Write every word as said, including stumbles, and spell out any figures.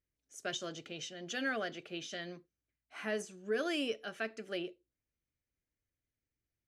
special education and general education has really effectively